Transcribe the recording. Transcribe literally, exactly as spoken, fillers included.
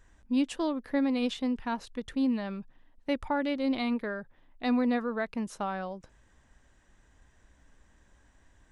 Mutual recrimination passed between them. They parted in anger and were never reconciled.